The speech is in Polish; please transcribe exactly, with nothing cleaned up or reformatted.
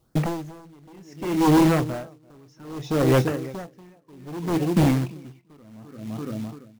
Były niebieskie i różowe, kołysały się jak kwiaty o grubych i miękkich koronach.